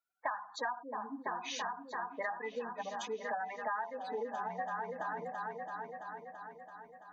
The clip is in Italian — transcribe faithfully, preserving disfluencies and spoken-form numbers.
caccia piantascia, che rappresentano circa la metà del suo volume.